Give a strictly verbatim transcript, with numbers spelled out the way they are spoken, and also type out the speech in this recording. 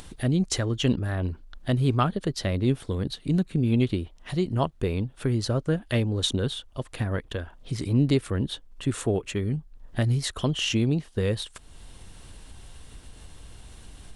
an intelligent man, and he might have attained influence in the community had it not been for his utter aimlessness of character, his indifference to fortune, and his consuming thirst